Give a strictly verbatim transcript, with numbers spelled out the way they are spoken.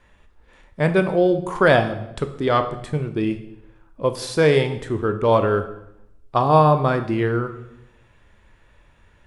And an old crab took the opportunity of saying to her daughter, "Ah, my dear,